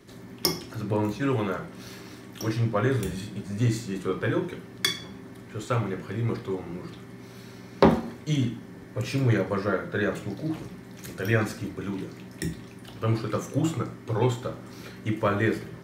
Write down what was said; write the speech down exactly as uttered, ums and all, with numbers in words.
сбалансированная, очень полезная. Здесь, здесь есть вот тарелки, все самое необходимое, что вам нужно. И почему я обожаю итальянскую кухню, итальянские блюда? Потому что это вкусно, просто и полезно.